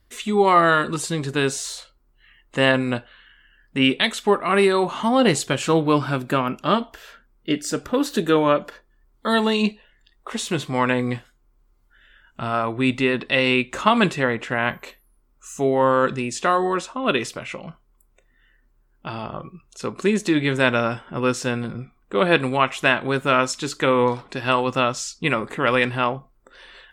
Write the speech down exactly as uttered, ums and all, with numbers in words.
If you are listening to this, then the Export Audio Holiday Special will have gone up. It's supposed to go up early Christmas morning. Uh, we did a commentary track for the Star Wars Holiday Special. Um, so please do give that a, a listen and go ahead and watch that with us. Just go to hell with us. You know, Corellian hell.